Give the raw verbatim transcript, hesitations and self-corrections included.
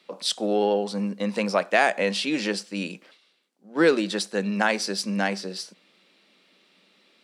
schools and, and things like that. And she was just the, really just the nicest, nicest